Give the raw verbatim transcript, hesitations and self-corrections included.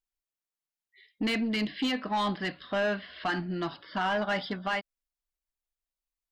Neben den vier Grandes Épreuves fanden noch zahlreiche weitere